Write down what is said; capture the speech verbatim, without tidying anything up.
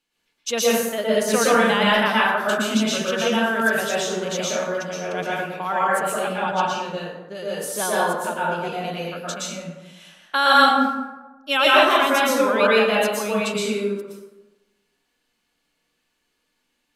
just, just the, the, the sort, sort of madcap cartoonish version of her, especially when they show her in the driving car. It's like I'm watching the, the, the cells out of the animated cartoon. Um, you know, I have friends who are worried that it's going to